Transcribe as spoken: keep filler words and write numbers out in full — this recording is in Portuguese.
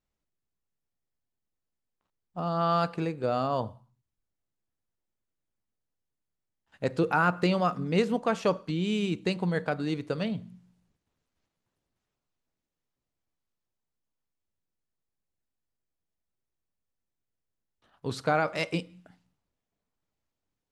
Ah, que legal. É tu... Ah, tem uma. Mesmo com a Shopee, tem com o Mercado Livre também? Os caras. É, é-